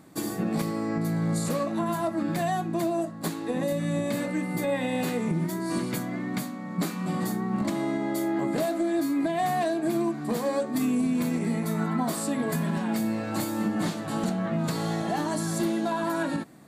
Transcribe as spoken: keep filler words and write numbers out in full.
So I remember every face of every man who put me in. Come on, sing it with me now. I see my